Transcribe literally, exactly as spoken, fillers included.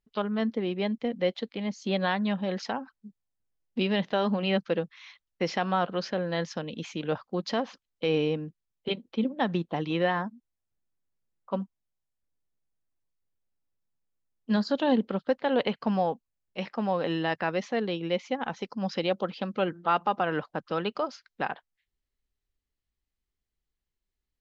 actualmente viviente. De hecho, tiene cien años él ya. Vive en Estados Unidos, pero se llama Russell Nelson. Y si lo escuchas, eh, ti- tiene una vitalidad. com- Nosotros el profeta lo- es como, es como la cabeza de la iglesia, así como sería, por ejemplo, el papa para los católicos. Claro.